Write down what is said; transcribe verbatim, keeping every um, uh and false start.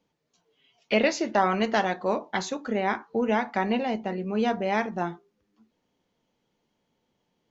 Errezeta honetarako azukrea, ura, kanela eta limoia behar da.